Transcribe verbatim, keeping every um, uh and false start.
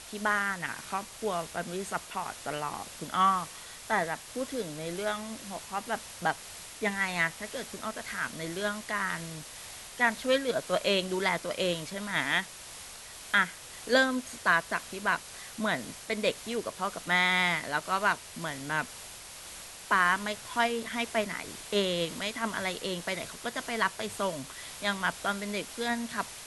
ที่บ้านอ่ะครอบครัวแฟมิลี่ซัพพอร์ตตลอดคุณอ้อแต่แบบพูดถึงในเรื่องหัวข้อแบบแบบยังไงอะถ้าเกิดคุณอ้อจะถามในเรื่องการการช่วยเหลือตัวเองดูแลตัวเองใช่ไหมอ่ะเริ่มสตาร์ทจากที่แบบเหมือนเป็นเด็กที่อยู่กับพ่อกับแม่แล้วก็แบบเหมือนแบบป้าไม่ค่อยให้ไปไหนเองไม่ทำอะไรเองไปไหนเขาก็จะไปรับไปส่งอย่างแบบตอนเป็นเด็กเพื่อนขับ